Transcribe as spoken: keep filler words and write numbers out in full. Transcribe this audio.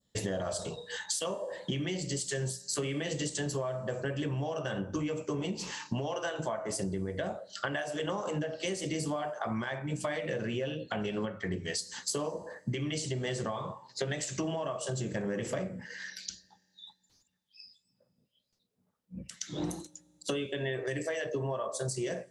they are asking. So image distance, so image distance was definitely more than two F two means more than forty centimeter, and as we know in that case it is what a magnified real and inverted image. So diminished image wrong. So next two more options you can verify. So you can verify the two more options here.